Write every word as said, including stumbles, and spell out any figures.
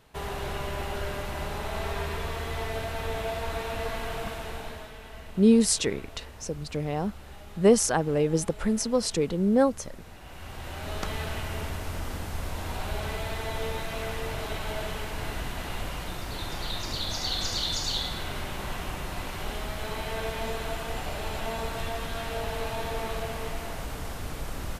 New Street, said Mister Hale. This, I believe, is the principal street in Milton.